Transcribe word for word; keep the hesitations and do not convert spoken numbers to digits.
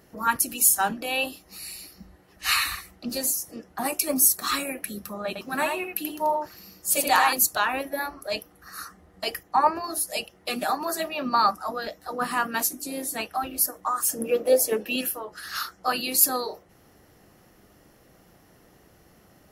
want to be someday. And just, I like to inspire people. Like, when I hear people say that I inspire them, like, like almost, like, and almost every month, I would, I would have messages like, oh, you're so awesome, you're this, you're beautiful, oh, you're so